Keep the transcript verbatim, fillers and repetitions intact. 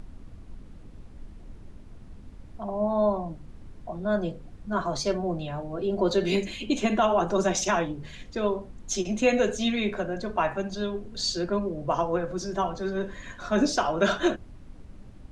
哦，哦，那你那好羡慕你啊！我英国这边一天到晚都在下雨，就晴天的几率可能就百分之十跟五吧，我也不知道，就是很少的。